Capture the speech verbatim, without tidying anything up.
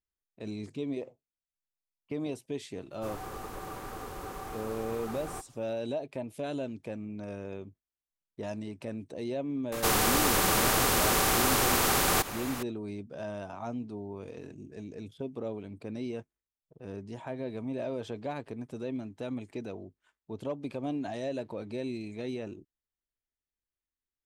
الكيمياء. كيمياء سبيشال، اه. آه، بس فلا كان فعلا كان آه، يعني كانت ايام آه، جميله ان الواحد يعرف ينزل ينزل ويبقى عنده ال- ال- الخبره والامكانيه. آه، دي حاجه جميله قوي، اشجعك ان انت دايما تعمل كده و... وتربي كمان عيالك واجيال جايه.